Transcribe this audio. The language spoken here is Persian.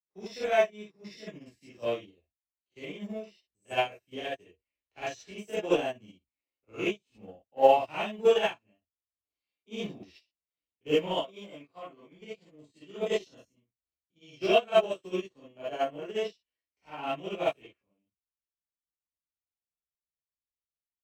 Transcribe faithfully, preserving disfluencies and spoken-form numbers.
هوش بعدی هوش موسیقاییه که این هوش ظرفیت تشخیص بلندی، ریتم و آهنگ و لحنه. این هوش به ما این امکان رو میده که موسیقی رو بشناسیم، ایجاد و بازتولید کنیم و در موردش تأمل و فکر کنیم.